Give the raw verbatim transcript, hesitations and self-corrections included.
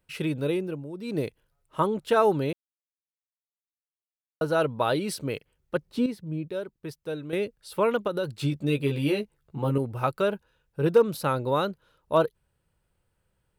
श्री नरेन्द्र मोदी ने हंग्चाओ में दो हजार बाईस में पच्चीस मीटर पिस्टल में स्वर्ण पदक जीतने के लिए मनु भाकर, रिदम सांगवान और